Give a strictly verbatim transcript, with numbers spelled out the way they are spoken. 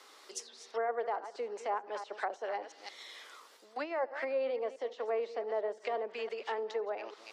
wherever that student's at, Mister President. We are creating a situation that is going to be the undoing